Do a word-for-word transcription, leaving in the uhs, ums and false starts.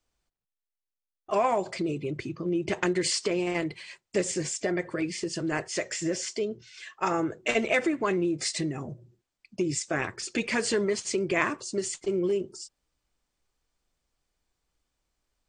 all Canadian people need to understand the systemic racism that's existing. Um, and everyone needs to know these facts because they're missing gaps, missing links.